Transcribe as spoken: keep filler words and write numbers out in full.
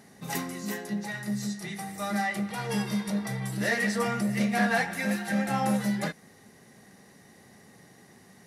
Ladies and gents, before I go, there is one thing I'd like you to know.